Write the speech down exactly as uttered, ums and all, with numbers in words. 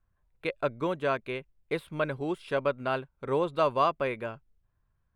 ਕਿ ਅੱਗੋਂ ਜਾ ਕੇ ਇਸ ਮਨਹੂਸ ਸ਼ਬਦ ਨਾਲ ਰੋਜ਼ ਦਾ ਵਾਹ ਪਏਗਾ.